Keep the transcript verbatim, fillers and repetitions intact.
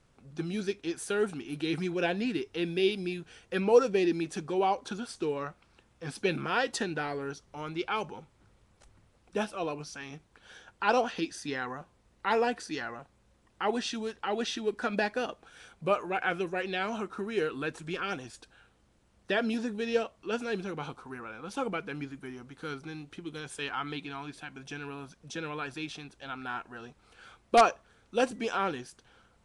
the music, it served me. It gave me what I needed. It made me, it motivated me to go out to the store and spend my ten dollars on the album. That's all I was saying. I don't hate Ciara. I like Ciara. I wish she would, I wish she would come back up. But right, as of right now, her career, let's be honest, that music video, let's not even talk about her career right now. Let's talk about that music video, because then people are going to say I'm making all these type of general, generalizations, and I'm not really. But let's be honest.